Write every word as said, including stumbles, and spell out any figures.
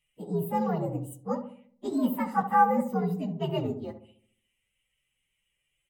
Bir insan oynadığı bir spor. Bir insan hataları sonuçta bedel ediyor.